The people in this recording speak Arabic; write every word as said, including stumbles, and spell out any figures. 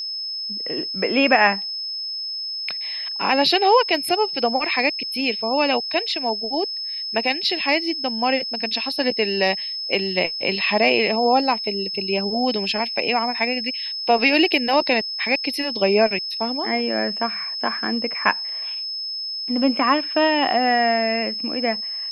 ب- ليه بقى؟ علشان هو كان سبب في دمار حاجات كتير، فهو لو كانش موجود ما كانش الحياة دي اتدمرت، ما كانش حصلت ال ال الحرائق. هو ولع في ال في اليهود ومش عارفة ايه وعمل حاجات دي. فبيقولك ان هو كانت حاجات كتير اتغيرت، فاهمة؟ ايوه صح صح، عندك حق. طب انت عارفه آه اسمه ايه ده؟